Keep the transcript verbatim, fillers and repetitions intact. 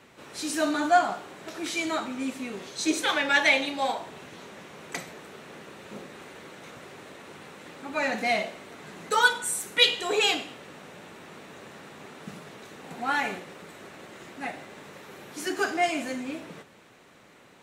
She's your mother. How could she not believe you? She's not my mother anymore. How about your dad? Don't speak to him! Why? Like, he's a good man, isn't he?